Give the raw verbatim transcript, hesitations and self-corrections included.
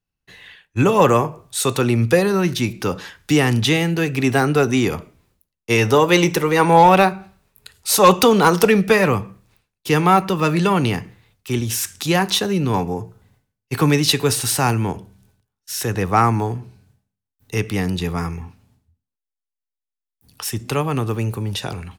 Loro, sotto l'impero d'Egitto, piangendo e gridando a Dio. E dove li troviamo ora? Sotto un altro impero, chiamato Babilonia, che li schiaccia di nuovo. E come dice questo salmo, sedevamo e piangevamo. Si trovano dove incominciarono.